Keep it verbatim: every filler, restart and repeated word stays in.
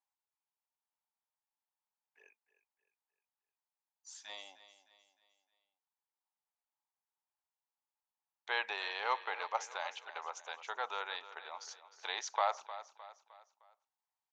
Sim. Perdeu, perdeu bastante, perdeu bastante jogador aí, perdeu uns três, quatro.